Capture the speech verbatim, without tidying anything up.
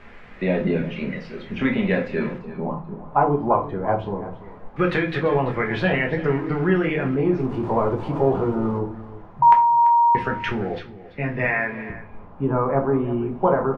the idea of geniuses, which we can get to if you want to. I would love to, absolutely. But to, to go along with what you're saying, I think the, the really amazing people are the people who different tools, and then, you know, every, whatever,